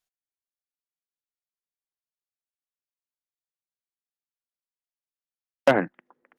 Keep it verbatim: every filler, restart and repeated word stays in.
سهل.